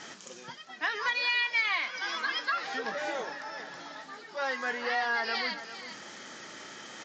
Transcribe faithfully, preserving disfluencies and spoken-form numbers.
Vamos Mariana! Vai Mariana! Muito...